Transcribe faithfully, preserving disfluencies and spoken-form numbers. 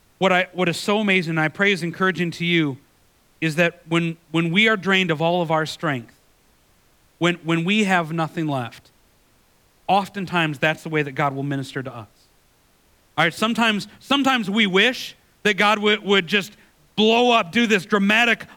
what I what is so amazing, and I pray is encouraging to you, is that when when we are drained of all of our strength, when when we have nothing left, oftentimes that's the way that God will minister to us. All right, sometimes sometimes we wish that God would, would just blow up, do this dramatic